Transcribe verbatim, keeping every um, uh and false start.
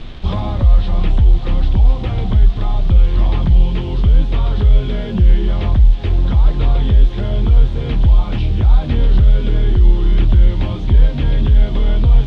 Хороша, сука, чтобы быть правдой, кому нужны сожаления? Когда есть Хеннесси плач, я не жалею, и ты мозги мне не выносишь.